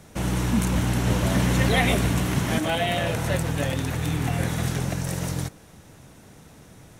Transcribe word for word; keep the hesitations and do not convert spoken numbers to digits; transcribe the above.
Ma è sempre bello.